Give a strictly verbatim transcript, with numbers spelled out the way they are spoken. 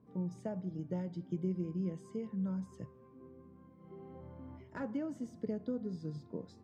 responsabilidade que deveria ser nossa. Há deuses para todos os gostos.